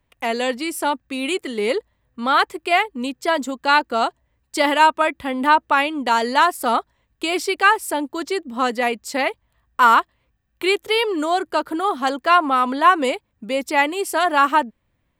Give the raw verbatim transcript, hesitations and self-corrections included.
Allergy सँ पीड़ित लेल माथकेँ नीचा झुका कऽ चेहरा पर ठंढा पानि डालला सँ केशिका संकुचित भऽ जाइत छै आ कृत्रिम नोर कखनो हल्का मामलामे बेचैनी सँ राहत।